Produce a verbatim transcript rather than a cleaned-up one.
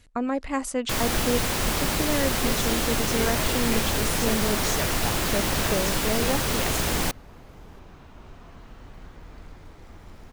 On my passage, I paid particular attention to the direction in which the steamboat took. Very rough, yes.